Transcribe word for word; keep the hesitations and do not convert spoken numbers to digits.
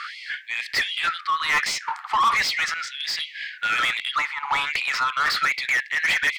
with two unit-only X for obvious reasons. So, uh, I mean, Oblivion Wing is a nice way to get energy back